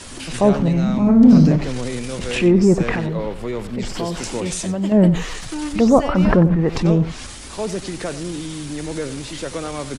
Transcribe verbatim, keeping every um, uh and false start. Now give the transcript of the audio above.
Witamy nam patenkę mojej nowej serii o wojowniczce przyszłości. Chodzę kilka dni i nie mogę wymyślić, jak ona ma wyglądać.